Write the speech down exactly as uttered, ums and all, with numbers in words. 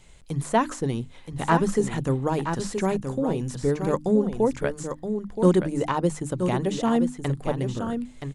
In Saxony, In the Saxony, abbesses had the right the to strike coins bearing their own portraits, notably the abbesses of Gandersheim and Quedlinburg.